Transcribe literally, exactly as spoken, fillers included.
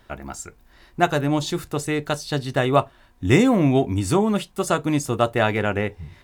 られます。中でも主婦と生活者時代はレオンを未曾有のヒット作に育て上げられ、